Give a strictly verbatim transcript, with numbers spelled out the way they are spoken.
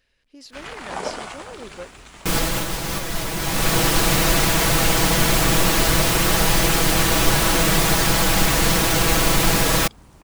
He's very nice and jolly, but...